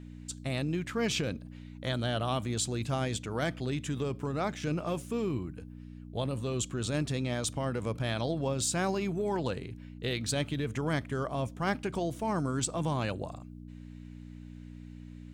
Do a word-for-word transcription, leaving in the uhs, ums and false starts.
and nutrition, and that obviously ties directly to the production of food. One of those presenting as part of a panel was Sally Worley, Executive Director of Practical Farmers of Iowa.